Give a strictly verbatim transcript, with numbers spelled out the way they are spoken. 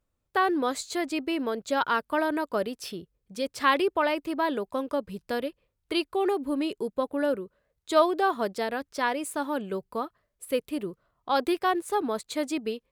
ହିନ୍ଦୁସ୍ତାନ ମତ୍ସ୍ୟଜୀବୀ ମଞ୍ଚ ଆକଳନ କରିଛି ଯେ ଛାଡ଼ି ପଳାଇଥିବା ଲୋକଙ୍କ ଭିତରେ ତ୍ରିକୋଣଭୂମି ଉପକୂଳରୁ ଚଉଦ ହଜାର ଚାରିଶହ ଲୋକ, ସେଥିରୁ ଅଧିକାଂଶ ମତ୍ସ୍ୟଜୀବୀ